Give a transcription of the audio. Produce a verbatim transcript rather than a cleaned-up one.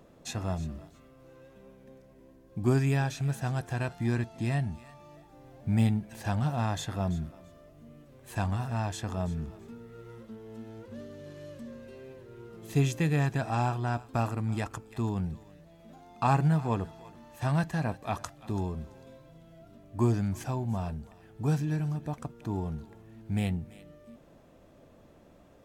çygam. Göz ýaşymy saňa tarap ýöretýän, men saňa aşygam, saňa aşygam. Secdegäde ağlap bagrym ýakypdyn, arna bolup saňa tarap akypdyn. Gözüm sawman, gözlerine bakypdyn, men